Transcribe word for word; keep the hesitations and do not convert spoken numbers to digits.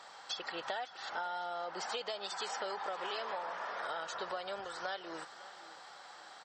Секретарь, быстрее донести свою проблему, чтобы о нем узнали.